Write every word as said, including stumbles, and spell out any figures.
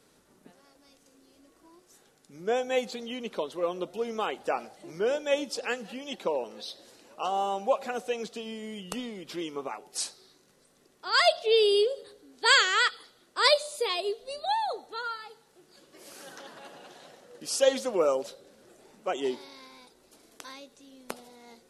Mermaids and unicorns. Mermaids and unicorns. We're on the blue mic, Dan. Mermaids and unicorns. Um, what kind of things do you dream about? I dream that I save the world. Bye. He saves the world. What about you? Uh, I do uh,